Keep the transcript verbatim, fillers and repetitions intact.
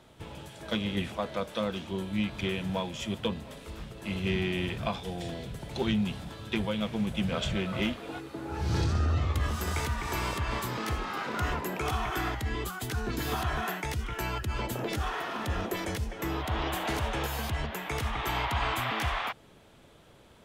Kagi whatatari ko wike mau siotonu i he aho koeni te wainga komiti me asu N A.